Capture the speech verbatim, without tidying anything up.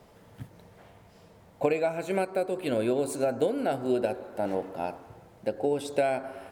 これが始まった時の様子がどんな風だったのか、こうした